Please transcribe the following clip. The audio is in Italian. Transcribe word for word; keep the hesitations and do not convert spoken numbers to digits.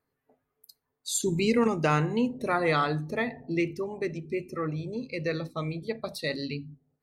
Subirono danni, tra le altre, le tombe di Petrolini e della famiglia Pacelli.